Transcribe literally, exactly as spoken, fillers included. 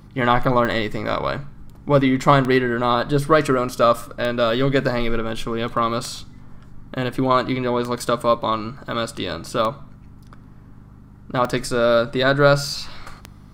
You're not going to learn anything that way. Whether you try and read it or not, just write your own stuff, and uh, you'll get the hang of it eventually, I promise. And if you want, you can always look stuff up on M S D N. So now it takes uh, the address.